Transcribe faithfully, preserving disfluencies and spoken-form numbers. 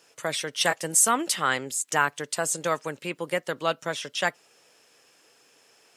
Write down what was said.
pressure checked. And sometimes, Doctor Tessendorf, when people get their blood pressure checked,